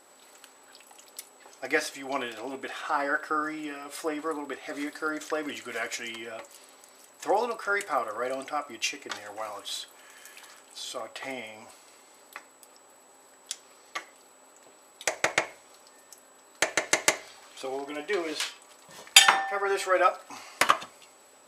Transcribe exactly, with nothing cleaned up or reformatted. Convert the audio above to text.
I guess if you wanted a little bit higher curry uh, flavor, a little bit heavier curry flavor, you could actually uh, throw a little curry powder right on top of your chicken there while it's sauteing. So what we're going to do is cover this right up.